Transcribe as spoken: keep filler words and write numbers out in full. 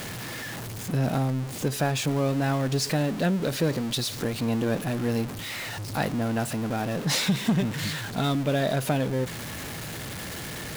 the um, the fashion world now, or just kind of, I feel like I'm just breaking into it. I really, I know nothing about it, um, but I, I find it very